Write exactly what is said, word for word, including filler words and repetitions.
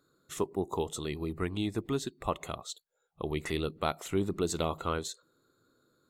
Football Quarterly, we bring you the Blizzard Podcast, a weekly look back through the Blizzard archives